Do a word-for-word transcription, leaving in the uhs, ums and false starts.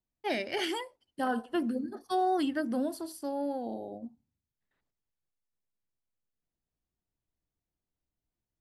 네. 야, 이백 넘었어. 이백 넘었었어.